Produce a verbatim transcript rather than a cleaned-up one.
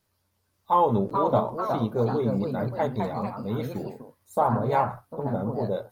奥努乌岛是一个位于南太平洋美属萨摩亚东南部的